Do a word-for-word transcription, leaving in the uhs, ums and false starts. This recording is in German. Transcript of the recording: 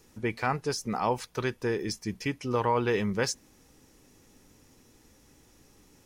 bekanntesten Auftritte ist die Titelrolle im Western